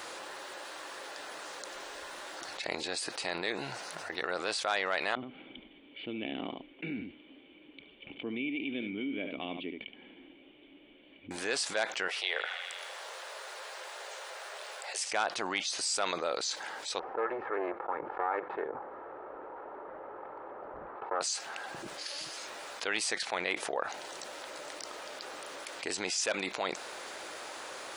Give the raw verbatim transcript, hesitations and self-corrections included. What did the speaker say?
Change this to ten Newton, or get rid of this value right now. So now, for me to even move that object, this vector here has got to reach the sum of those. So thirty-three point five two plus thirty-six point eight four gives me seventy point